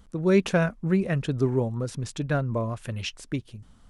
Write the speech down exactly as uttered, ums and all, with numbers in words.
The waiter re-entered the room as Mister Dunbar finished speaking.